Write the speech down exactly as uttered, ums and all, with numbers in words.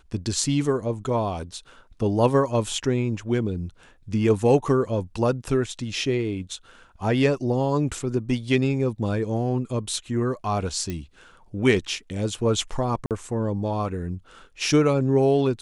the deceiver of gods, the lover of strange women, the evoker of bloodthirsty shades, I yet longed for the beginning of my own obscure Odyssey, which, as was proper for a modern, should unroll its